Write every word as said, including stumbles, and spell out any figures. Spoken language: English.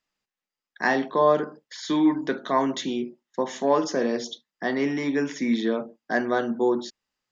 Alcor sued the county for false arrest and illegal seizure and won both.